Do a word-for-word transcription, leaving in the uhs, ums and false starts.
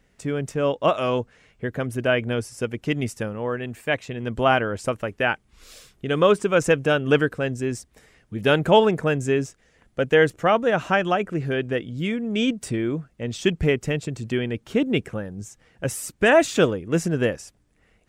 to until, uh-oh, here comes the diagnosis of a kidney stone or an infection in the bladder or stuff like that. You know, most of us have done liver cleanses. We've done colon cleanses. But there's probably a high likelihood that you need to and should pay attention to doing a kidney cleanse, especially, listen to this,